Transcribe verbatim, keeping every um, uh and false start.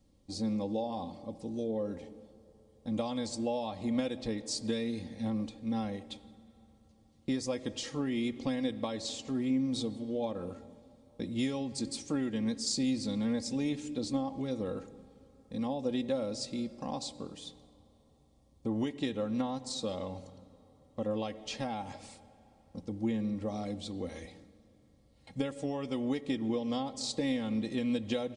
is in the law of the Lord, and on his law he meditates day and night. He is like a tree planted by streams of water that yields its fruit in its season, and its leaf does not wither. In all that he does, he prospers. The wicked are not so, but are like chaff that the wind drives away. Therefore the wicked will not stand in the judgment,